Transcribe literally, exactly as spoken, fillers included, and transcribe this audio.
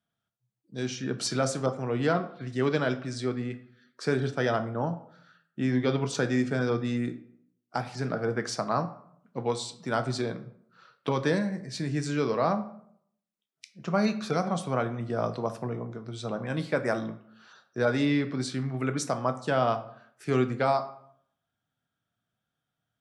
έχει ψηλά στη βαθμολογία, δικαιούται να ελπίζει ότι ξέρεις ήρθα για να μείνω. Η δουλειά του Πορτσαϊτίδη φαίνεται ότι άρχισε να φέρεται ξανά, όπως την άφησε τότε, συνεχίζει και τώρα. Και πάει ξεκάθαρα στο βραδινή για το βαθμολογικό κέρδος της Σαλαμίνα, αν είχε κάτι άλλο. Δηλαδή, από τη στιγμή που βλέπεις τα μάτια θεωρητικά